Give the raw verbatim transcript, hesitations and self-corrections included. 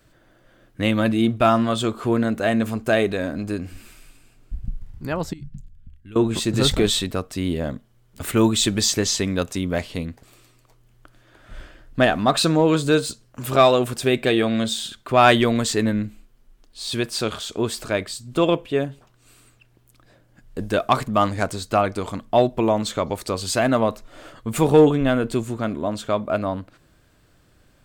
Nee, maar die baan was ook gewoon aan het einde van tijden. De ja, was die... Logische discussie dat die... Uh, of logische beslissing dat die wegging. Maar ja, Max en Moritz dus. Verhaal over twee K jongens. Qua jongens in een Zwitsers-Oostenrijks dorpje. De achtbaan gaat dus dadelijk door een Alpenlandschap. Oftewel, ze zijn er wat verhoging aan de toevoegen aan het landschap. En dan